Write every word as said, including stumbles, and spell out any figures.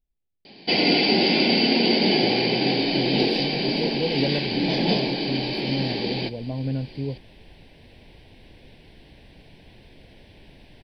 Bueno, ya la igual más o menos antiguo.